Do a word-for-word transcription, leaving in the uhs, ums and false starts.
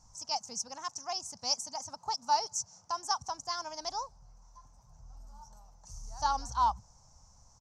to get through. So we're going to have to race a bit. So let's have a quick vote. Thumbs up, thumbs down, or in the middle? Thumbs up.